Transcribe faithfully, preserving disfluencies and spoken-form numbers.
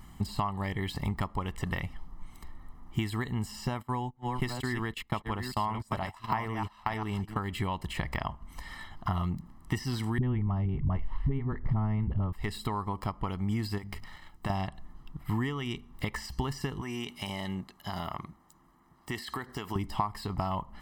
songwriters in Capoeira today. He's written several history-rich capoeira songs that I highly, highly encourage you all to check out. Um, this is really my, my favorite kind of historical capoeira music that really explicitly and um, descriptively talks about